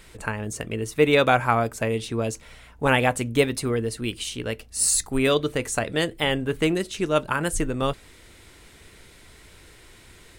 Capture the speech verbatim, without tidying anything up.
the time and sent me this video about how excited she was when I got to give it to her this week. She like squealed with excitement, and the thing that she loved honestly the most